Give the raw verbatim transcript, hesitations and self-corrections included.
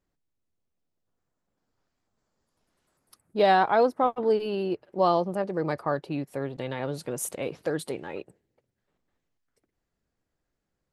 Yeah, I was probably, well, since I have to bring my car to you Thursday night, I was just gonna stay Thursday night.